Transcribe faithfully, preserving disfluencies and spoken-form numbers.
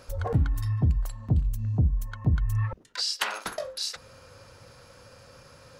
Stop.